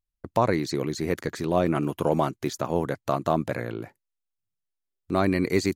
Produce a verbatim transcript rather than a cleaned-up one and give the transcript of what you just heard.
Pariisi olisi hetkeksi lainannut romanttista hohdettaan Tampereelle. Nainen esitti